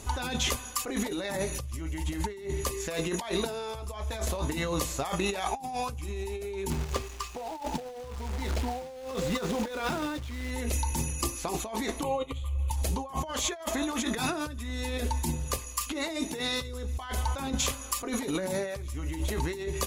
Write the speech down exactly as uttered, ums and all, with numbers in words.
Privilégio de te ver, segue bailando até só Deus sabe aonde. Pomposo, virtuoso e exuberante, são só virtudes do Afoxé, filho gigante. Quem tem o impactante privilégio de te ver